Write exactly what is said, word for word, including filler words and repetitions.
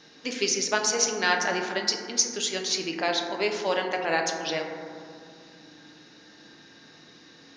Els edificis van ser assignats a diferents institucions cíviques o bé foren declarats museu.